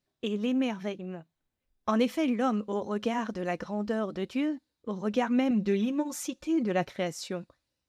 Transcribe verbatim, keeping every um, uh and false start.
et l'émerveillement. En effet, l'homme, au regard de la grandeur de Dieu, au regard même de l'immensité de la création,